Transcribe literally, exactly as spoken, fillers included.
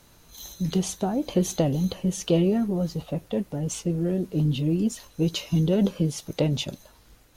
Despite his talent, his career was affected by several injuries which hindered his potential.